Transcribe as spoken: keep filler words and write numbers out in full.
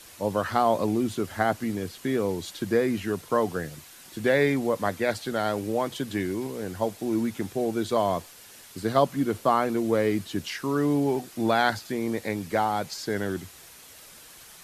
over how elusive happiness feels, today's your program. Today, what my guest and I want to do, and hopefully we can pull this off, is to help you to find a way to true, lasting, and God-centered